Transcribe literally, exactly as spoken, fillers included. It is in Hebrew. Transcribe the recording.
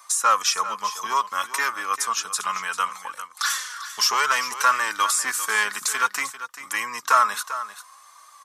צו ושעבוד מלכויות מעכב ויהי רצון שיצא לנו מידם וכו'. הוא שואל האם ניתן להוסיף לתפילתי, ואם ניתן,